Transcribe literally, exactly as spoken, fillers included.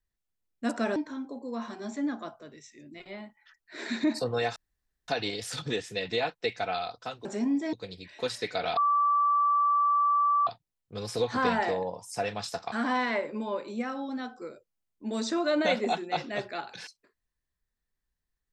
だから韓国語話せなかったですよね。そのやはりそうですね、出会ってから韓全然、国に引っ越してから、ものすごく勉はい、強されましたか？はい、もう嫌おうなく、もうしょうがないですね。なんか、